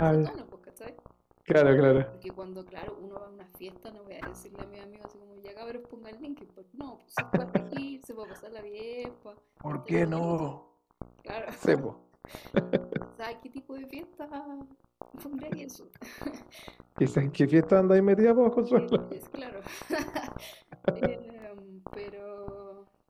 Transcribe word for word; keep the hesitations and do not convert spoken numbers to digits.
Ay, personas, pues, ¿cachai? claro, claro. Porque cuando, claro, uno va a una fiesta, no voy a decirle a mis amigos así como, ya cabros, pongan Linkin Park. No, pues se puede elegir, se puede pasar la vieja. ¿Por qué no? Claro. Sepo. ¿Sabes qué tipo de fiesta pondría eso? ¿En qué fiesta andáis metida vos, Consuelo? Es claro. eh, pero